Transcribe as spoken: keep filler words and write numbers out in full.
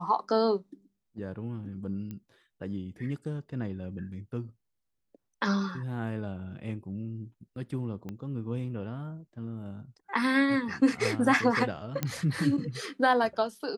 họ cơ. Dạ đúng rồi, bệnh tại vì thứ nhất á, cái này là bệnh viện tư. À. Thứ hai là em cũng nói chung là cũng có người quen rồi đó, cho nên là à, cũng, à, ra cũng là sẽ đỡ. Ra là có sự